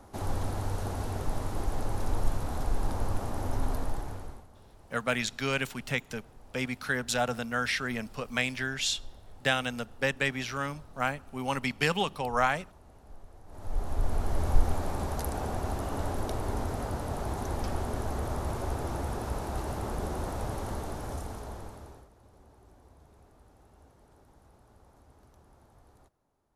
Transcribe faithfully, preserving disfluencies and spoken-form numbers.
Everybody's good if we take the baby cribs out of the nursery and put mangers down in the bed baby's room, right? We want to be biblical, right?